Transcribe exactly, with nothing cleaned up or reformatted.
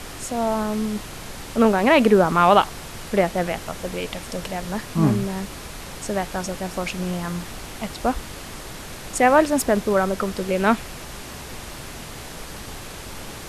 Så um, og noen ganger jeg gruer meg også da, fordi at jeg vet at det blir tøft og krevende, mm. men uh, så vet jeg altså at jeg får så mye igjen etterpå. Så jeg var liksom spent på hvordan det kom til å bli nå.